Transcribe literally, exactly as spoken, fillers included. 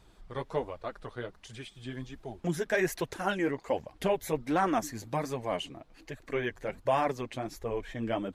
rockowa, tak? Trochę jak trzydzieści dziewięć i pół. Muzyka jest totalnie rockowa. To, co dla nas jest bardzo ważne w tych projektach, bardzo często sięgamy